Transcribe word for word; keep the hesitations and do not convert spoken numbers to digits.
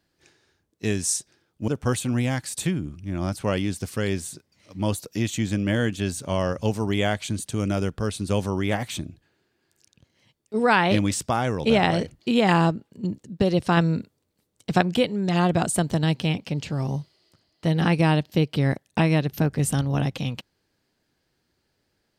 is what the person reacts to. You know, that's where I use the phrase, most issues in marriages are overreactions to another person's overreaction. Right. And we spiral that yeah, way. Yeah. But if I'm, if I'm getting mad about something I can't control, then I got to figure, I got to focus on what I can.